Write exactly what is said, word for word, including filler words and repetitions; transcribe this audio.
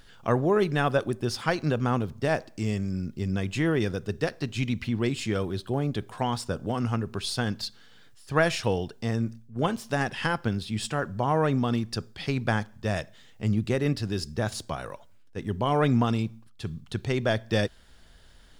are worried now that with this heightened amount of debt in, in Nigeria, that the debt to G D P ratio is going to cross that one hundred percent threshold. And once that happens, you start borrowing money to pay back debt, and you get into this death spiral, that you're borrowing money to, to pay back debt.